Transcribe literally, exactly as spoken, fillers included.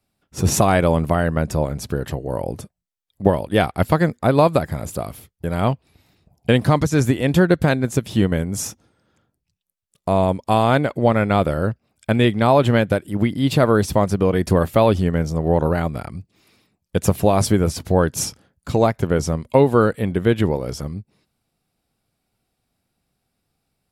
societal, environmental, and spiritual world. World, yeah, I fucking I love that kind of stuff. You know, it encompasses the interdependence of humans um, on one another, and the acknowledgement that we each have a responsibility to our fellow humans and the world around them. It's a philosophy that supports collectivism over individualism.